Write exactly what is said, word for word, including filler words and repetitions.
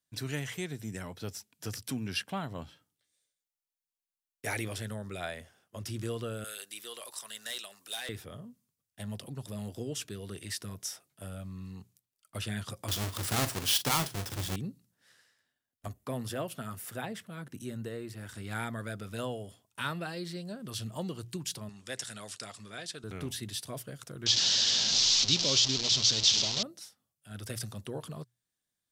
En hoe reageerde die daarop, dat, dat het toen dus klaar was? Ja, die was enorm blij. Want die wilde, die wilde ook gewoon in Nederland blijven. En wat ook nog wel een rol speelde, is dat um, als jij een, als een gevaar voor de staat wordt gezien, dan kan zelfs na een vrijspraak de I N D zeggen, ja, maar we hebben wel aanwijzingen. Dat is een andere toets dan wettig en overtuigend bewijs. De ja. toets die de strafrechter. Dus die procedure was nog steeds spannend. Uh, dat heeft een kantoorgenoot.